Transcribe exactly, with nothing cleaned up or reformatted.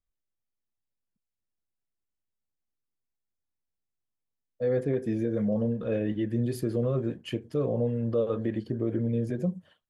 Evet evet izledim. Onun e, yedinci sezonu da çıktı. Onun da bir iki bölümünü izledim.